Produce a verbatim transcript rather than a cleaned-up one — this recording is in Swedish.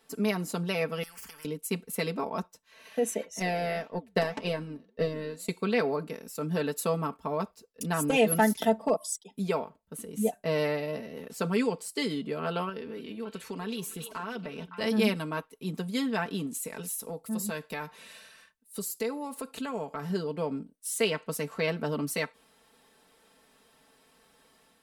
män som lever i ofrivilligt celibat. Precis. Eh, och där en eh, psykolog som höll ett sommarprat. Stefan Guns- Krakowski. Ja, precis. Ja. Eh, som har gjort studier eller gjort ett journalistiskt arbete mm. genom att intervjua incels och mm. försöka förstå och förklara hur de ser på sig själva, hur de ser